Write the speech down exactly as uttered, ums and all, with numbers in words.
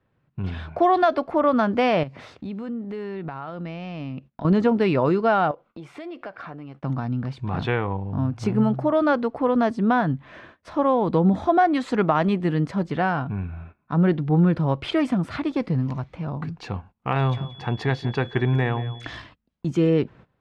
음. 코로나도 코로나인데 이분들 마음에 어느 정도의 여유가 있으니까 가능했던 거 아닌가 싶어요. 맞아요. 어, 지금은 음. 코로나도 코로나지만 서로 너무 험한 뉴스를 많이 들은 처지라 음. 아무래도 몸을 더 필요 이상 사리게 되는 것 같아요. 그렇죠. 아유, 그쵸. 잔치가 진짜 그립네요. 이제